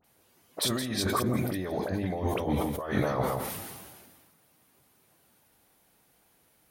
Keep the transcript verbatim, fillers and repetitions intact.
Teresa couldn't feel any more dumb right now.